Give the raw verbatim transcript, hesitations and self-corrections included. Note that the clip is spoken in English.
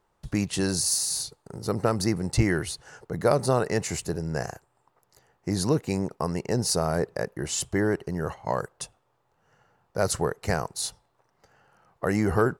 speeches, and sometimes even tears. But God's not interested in that. He's looking on the inside at your spirit and your heart. That's where it counts. Are you hurt